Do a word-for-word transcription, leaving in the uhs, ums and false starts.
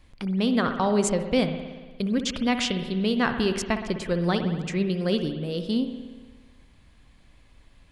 and may not always have been, in which connection he may not be expected to enlighten the dreaming lady, may he?